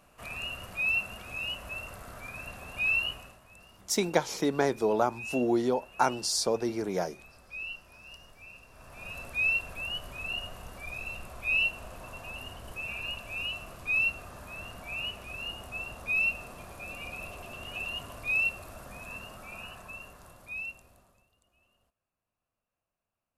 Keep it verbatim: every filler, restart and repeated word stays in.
Ti'n gallu meddwl am fwy o ansoddeiriau?